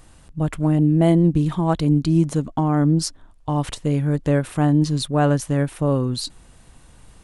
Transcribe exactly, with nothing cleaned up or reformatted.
But when men be hot in deeds of arms, oft they hurt their friends as well as their foes.